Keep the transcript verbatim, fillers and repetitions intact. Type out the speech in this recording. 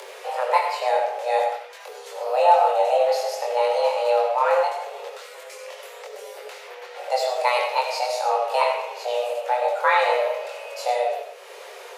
if I'm back to your, your wheel or your lever system down here and you'll wind it, this will gain access or gap, so you can bring a crane in to